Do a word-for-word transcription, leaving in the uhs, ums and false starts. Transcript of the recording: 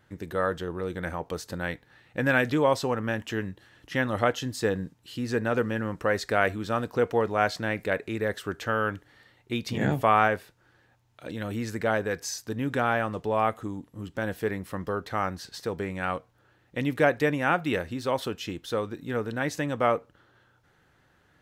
I think the guards are really going to help us tonight. And then I do also want to mention Chandler Hutchinson. He's another minimum price guy. He was on the clipboard last night, got eight X return, eighteen yeah. and five. Uh, you know, he's the guy that's the new guy on the block who who's benefiting from Bertans still being out. And you've got Denny Avdia. He's also cheap. So, the, you know, the nice thing about